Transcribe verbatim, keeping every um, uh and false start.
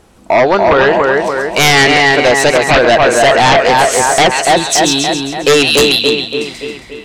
all one all word, word, word. And, and for the second part of that, the set app, it's S E T A V.